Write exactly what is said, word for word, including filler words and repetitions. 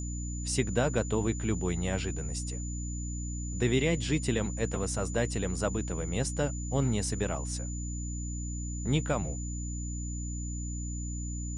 всегда готовый к любой неожиданности. Доверять жителям этого создателям забытого места он не собирался. Никому.